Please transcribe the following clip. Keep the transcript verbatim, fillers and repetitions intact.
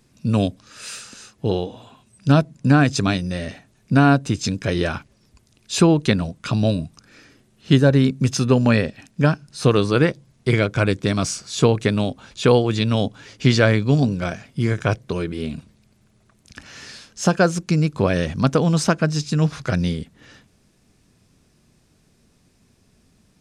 のなな一枚ねなティチンカや正家の家紋左三つどもえがそれぞれ描かれています。正家の正氏の左御門が描かっといびん杯に加えまたおの杯の深に